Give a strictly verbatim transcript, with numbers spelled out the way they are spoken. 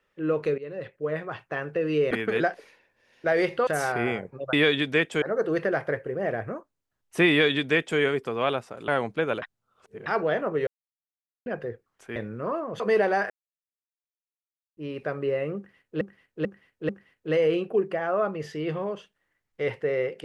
lo que viene después bastante bien. Sí, de... La, la he visto, o sea, sí. Me yo, yo, de hecho, creo que tuviste las tres primeras, ¿no? Sí, yo, yo de hecho yo he visto toda la saga completa. La... Ah, bueno, pues yo, fíjate, sí. ¿no? O sea, mira, la... y también le, le, le, le he inculcado a mis hijos este